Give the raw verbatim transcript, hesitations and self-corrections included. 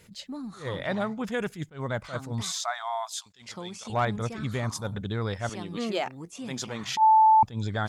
Yeah, and um, we've had a few people on that platform say, "Oh, some things are being delayed," but I think you've answered that a bit earlier, haven't you? Mm, yeah, things are being sh- things are going